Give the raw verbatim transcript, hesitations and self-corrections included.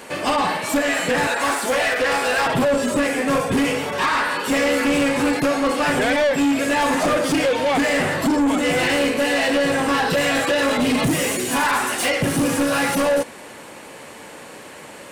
Uh, saying that I swear down that I supposed to taking no pic. I came in with them was like yeah. even out with your chick. Damn, cool nigga ain't bad in my damn family pick. I ate the pussy like gold.